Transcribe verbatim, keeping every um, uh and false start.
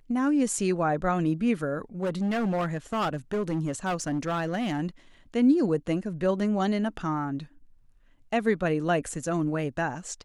Now you see why Brownie Beaver would no more have thought of building his house on dry land than you would think of building one in a pond. Everybody likes his own way best.